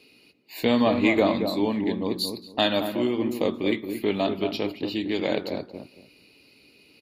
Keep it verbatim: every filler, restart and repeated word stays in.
Firma Heger und Sohn genutzt, einer früheren Fabrik für landwirtschaftliche Geräte.